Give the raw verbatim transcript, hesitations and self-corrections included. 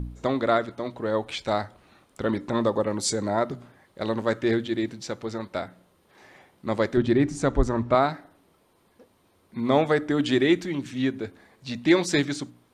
tão grave, tão cruel que está tramitando agora no Senado, ela não vai ter o direito de se aposentar. Não vai ter o direito de se aposentar, não vai ter o direito em vida de ter um serviço